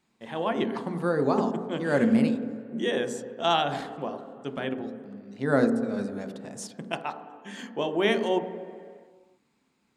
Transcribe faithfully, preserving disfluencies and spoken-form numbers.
How are you? I'm very well. Hero to many. Yes. Uh, well, debatable. Heroes to those who have test. Well, we're all...